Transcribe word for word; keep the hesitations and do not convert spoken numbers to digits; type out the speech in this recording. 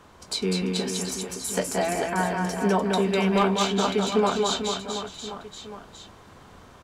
to just, just sit there and not do very much, not do too much.